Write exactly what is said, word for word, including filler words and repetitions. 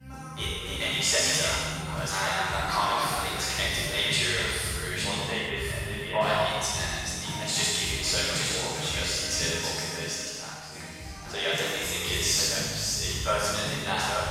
In, in any sector, I was that kind of interconnected nature of version by internet. It's just giving so much more opportunity to more conversations. So yeah, I definitely think it's, it's pertinent in that